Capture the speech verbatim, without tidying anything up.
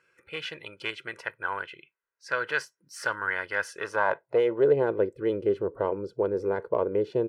Patient engagement technology. So just summary, I guess, is that they really have like three engagement problems. One is lack of automation,